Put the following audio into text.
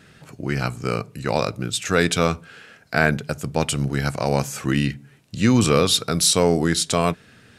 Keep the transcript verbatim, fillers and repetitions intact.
We have the Y A L administrator, and at the bottom we have our three users. And so we start